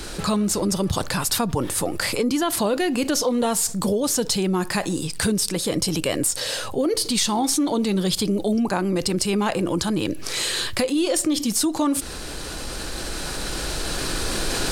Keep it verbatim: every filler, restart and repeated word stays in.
Willkommen zu unserem Podcast Verbundfunk. In dieser Folge geht es um das große Thema K I, künstliche Intelligenz, und die Chancen und den richtigen Umgang mit dem Thema in Unternehmen. K I ist nicht die Zukunft.